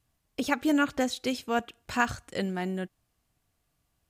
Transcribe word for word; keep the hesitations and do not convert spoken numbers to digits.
Ich habe hier noch das Stichwort Pacht in meinen Notizen.